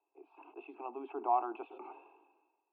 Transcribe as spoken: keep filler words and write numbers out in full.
is that she's going to lose her daughter just